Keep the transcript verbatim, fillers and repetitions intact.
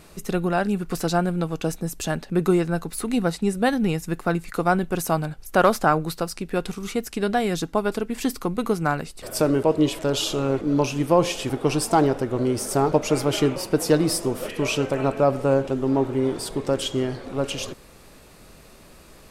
jest regularnie wyposażany w nowoczesny sprzęt. By go jednak obsługiwać, niezbędny jest wykwalifikowany personel. Starosta augustowski Piotr Rusiecki dodaje, że powiat robi wszystko, by go znaleźć. Chcemy podnieść też możliwości wykorzystania tego miejsca poprzez właśnie specjalistów, którzy tak naprawdę będą mogli skutecznie leczyć.